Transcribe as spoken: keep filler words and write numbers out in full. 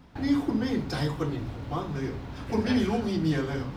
นี่คุณไม่เห็นใจคนอย่างผมบ้างเลยเหรอคุณไม่มีลูกมีเมียเลยเหรอ